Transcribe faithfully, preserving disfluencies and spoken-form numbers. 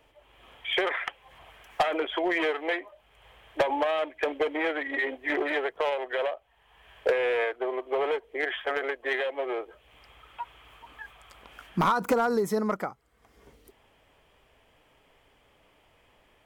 shir aan isugu yeernay dhammaan kambaniyada iyo N G O-yada ka howlgala ee dawlad goboleedka Hirshabelle deegaamadooda. maxaad kala hadlayseen markaa?